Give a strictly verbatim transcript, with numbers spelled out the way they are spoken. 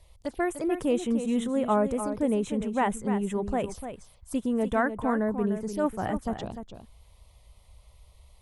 The first indications usually are disinclination to rest in the usual place, seeking a dark corner beneath the sofa, et cetera.